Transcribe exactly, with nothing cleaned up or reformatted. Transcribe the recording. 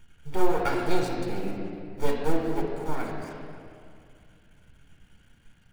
Though I hesitated, that opened it quietly.